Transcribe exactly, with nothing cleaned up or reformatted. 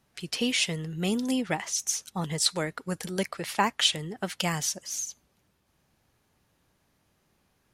reputation mainly rests on his work with liquefaction of gases.